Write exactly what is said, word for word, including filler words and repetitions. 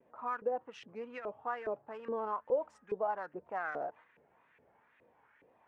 کارده پشگیری و خواهی و پیما اوکس دوباره دکر